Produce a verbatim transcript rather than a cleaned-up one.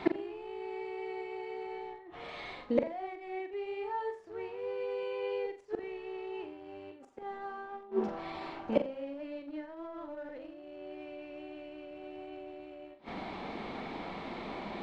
Let it be a sweet, sweet sound in your ear.